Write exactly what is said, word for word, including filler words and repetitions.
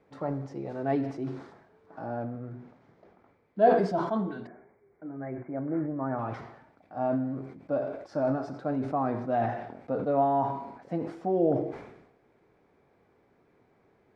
twenty and an eighty. Um, no, it's one hundred and an eighty. I'm losing my eye. Um, but uh, and that's a twenty-five there. But there are, I think, four